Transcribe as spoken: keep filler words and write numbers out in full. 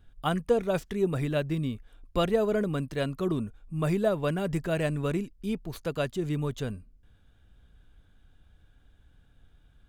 आंतरराष्ट्रीय महिला दिनी पर्यावरण मंत्र्यांकडून महिला वनाधिकाऱ्यांवरील ई पुस्तकाचे विमोचन